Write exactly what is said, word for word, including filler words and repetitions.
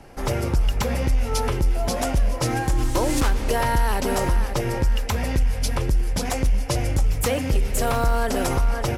Oh my God, oh. Take it all, oh.